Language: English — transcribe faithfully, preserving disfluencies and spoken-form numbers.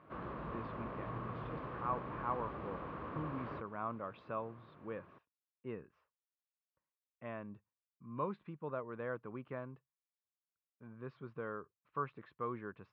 this weekend is just how powerful who we surround ourselves with is. And most people that were there at the weekend, this was their first exposure to